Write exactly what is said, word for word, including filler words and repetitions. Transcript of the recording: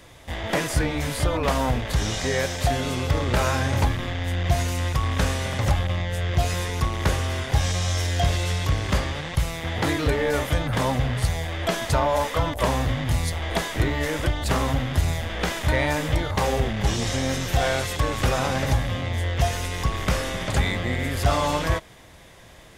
and seems so long to get to the line. We live in homes, talk on phones, hear the tone. Can you hold moving fast as light? T V's on it.